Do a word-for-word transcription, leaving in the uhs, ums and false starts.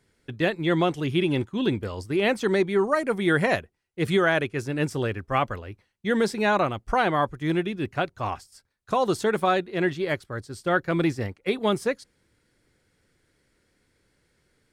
To dent in your monthly heating and cooling bills, the answer may be right over your head. If your attic isn't insulated properly, you're missing out on a prime opportunity to cut costs. Call the certified energy experts at Star Companies, Incorporated, eight one six